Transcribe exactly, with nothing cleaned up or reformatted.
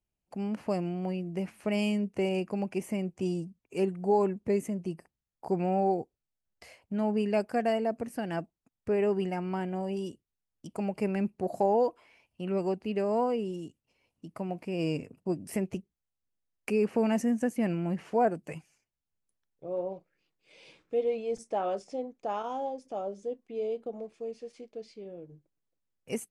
como fue muy de frente, como que sentí el golpe, sentí como no vi la cara de la persona, pero vi la mano y, y como que me empujó y luego tiró y, y como que fue- sentí que fue una sensación muy fuerte. Oh, pero ¿y estabas sentada? ¿Estabas de pie? ¿Cómo fue esa situación?